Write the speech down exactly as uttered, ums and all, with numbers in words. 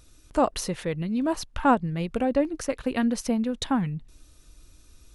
Stop, Siffrin, and you must pardon me, but I don't exactly understand your tone.